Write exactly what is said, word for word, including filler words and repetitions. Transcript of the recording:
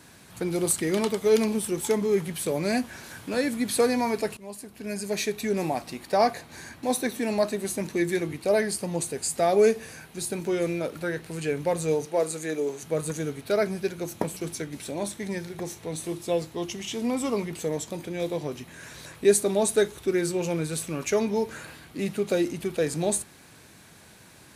fenderowskiego, no to kolejną konstrukcją były gibsony. No i w gibsonie mamy taki mostek, który nazywa się Tune-o-matic, tak? Mostek Tune-o-matic występuje w wielu gitarach, jest to mostek stały, występuje on, tak jak powiedziałem, bardzo, w, bardzo wielu, w bardzo wielu gitarach, nie tylko w konstrukcjach gibsonowskich, nie tylko w konstrukcjach oczywiście z mezurą gibsonowską, to nie o to chodzi. Jest to mostek, który jest złożony ze strunociągu i tutaj, i tutaj z mostka.